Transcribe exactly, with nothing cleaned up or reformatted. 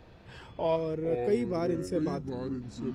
और कई बार इनसे बात